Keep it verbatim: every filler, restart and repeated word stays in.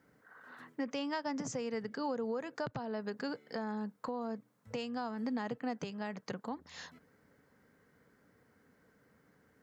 இந்த தேங்காய் கஞ்சி செய்கிறதுக்கு ஒரு ஒரு கப் அளவுக்கு கோ தேங்காய் வந்து நறுக்கின தேங்காய் எடுத்திருக்கோம்.